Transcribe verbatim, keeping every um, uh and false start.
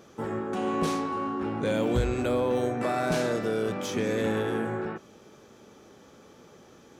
That window by the chair.